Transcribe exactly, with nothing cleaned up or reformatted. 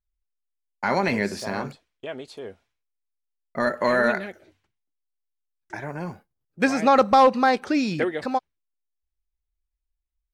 I want to hear the sound. sound. Yeah, me too. Or, or not... I don't know. This Why? is not about my cleave. There we go. Come on.